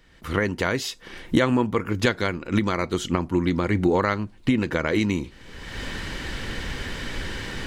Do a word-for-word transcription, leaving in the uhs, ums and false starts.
franchise yang memperkerjakan lima ratus enam puluh lima ribu orang di negara ini.